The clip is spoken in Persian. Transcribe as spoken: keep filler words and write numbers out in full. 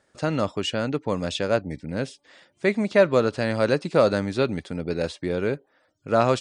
تا ناخوشایند و پرمشقت میدونست، فکر میکرد بالاترین حالتی که آدمیزاد میتونه به دست بیاره رهاش